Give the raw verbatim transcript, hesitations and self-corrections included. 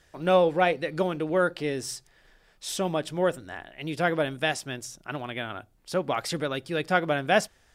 know, right, that going to work is so much more than that. And you talk about investments. I don't want to get on a soapbox here, but like you like talk about investment.